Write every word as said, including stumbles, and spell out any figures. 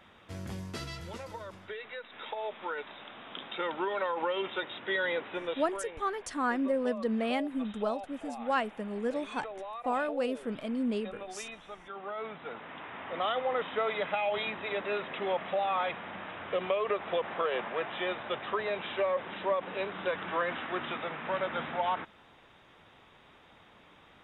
One of our biggest culprits to ruin our roads experience in the Once spring, upon a time, there lived a man who dwelt with his wife in a little hut, far away from any neighbors. The leaves of your roses. And I want to show you how easy it is to apply imidacloprid, which is the tree and shrub insect drench, which is in front of this rock.